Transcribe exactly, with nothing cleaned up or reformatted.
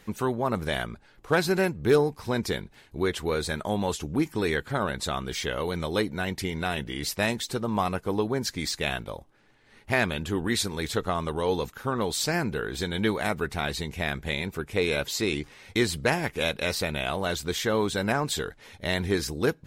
for one of them, President Bill Clinton, which was an almost weekly occurrence on the show in the late nineteen nineties thanks to the Monica Lewinsky scandal. Hammond, who recently took on the role of Colonel Sanders in a new advertising campaign for K F C, is back at S N L as the show's announcer, and his lip